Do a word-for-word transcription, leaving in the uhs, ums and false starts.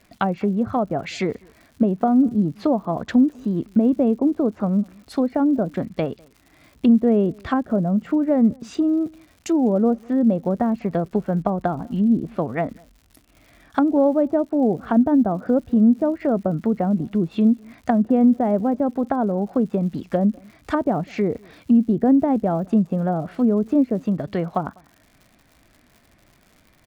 二十一号表示，美方已做好重启美北工作层磋商的准备，并对他可能出任新驻俄罗斯美国大使的部分报道予以否认。韩国外交部韩半岛和平交涉本部长李杜勋当天在外交部大楼会见比根，他表示与比根代表进行了富有建设性的对话。